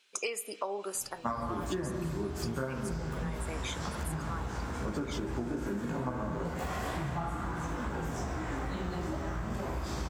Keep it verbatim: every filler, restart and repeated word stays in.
It is the oldest and largest community based organisation of its kind.